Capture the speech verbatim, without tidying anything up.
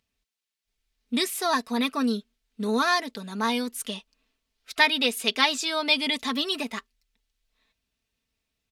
ルッソは子猫にノワールと名前をつけ、二人で世界中を巡る旅に出た。